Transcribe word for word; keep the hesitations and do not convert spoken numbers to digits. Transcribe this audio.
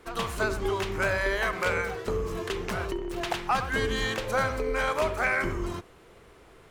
I greet it and never ten.